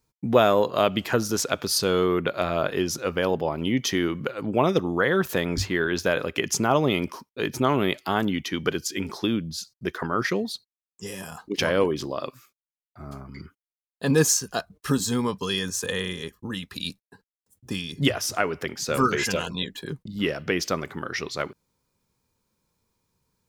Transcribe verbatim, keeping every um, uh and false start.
Well, uh, because this episode uh, is available on YouTube, one of the rare things here is that like it's not only inc- it's not only on YouTube, but it includes the commercials. Yeah, which I always love. Um, and this uh, presumably is a repeat. The yes, I would think so. Version based on, on YouTube. Yeah, based on the commercials, I would.